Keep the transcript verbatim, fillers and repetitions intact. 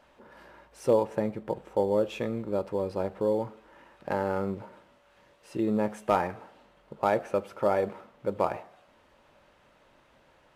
So thank you for watching. That was iPro, and see you next time. Like, subscribe, goodbye.